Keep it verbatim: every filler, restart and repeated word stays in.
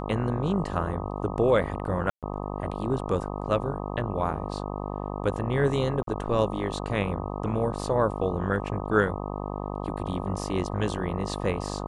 In the meantime, the boy had grown up, and he was both clever and wise. But the nearer the end of the twelve years came, the more sorrowful the merchant grew. You could even see his misery in his face.